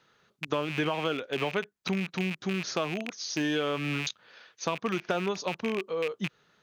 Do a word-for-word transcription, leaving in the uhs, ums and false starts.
Dans des Marvel. Et ben en fait, Tung Tung Tung Sahur, c'est euh, c'est un peu le Thanos, un peu euh,